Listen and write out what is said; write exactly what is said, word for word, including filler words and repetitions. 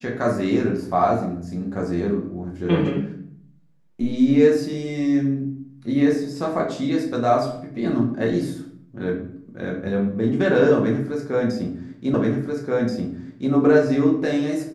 é caseiro, eles fazem, assim, caseiro, o refrigerante. Uhum. E esse, e esse safatia, esse pedaço de pepino, é isso. É, é, é bem de verão, bem refrescante, sim. E não bem refrescante, sim. E no Brasil tem a